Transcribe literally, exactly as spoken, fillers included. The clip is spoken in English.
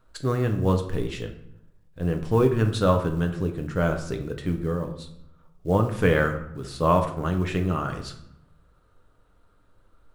Maximilian was patient, and employed himself in mentally contrasting the two girls, one fair, with soft, languishing eyes,